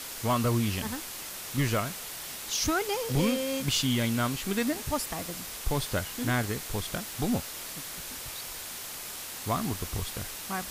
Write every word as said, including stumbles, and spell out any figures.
WandaVision. Aha. Güzel. Şöyle. Bunun e... bir şey yayınlanmış mı dedin? Poster dedim. Poster. Hı-hı. Nerede poster? Bu mu? Var mı burada poster? Var